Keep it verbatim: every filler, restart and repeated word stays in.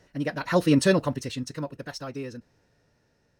and you get that healthy internal competition to come up with the best ideas. And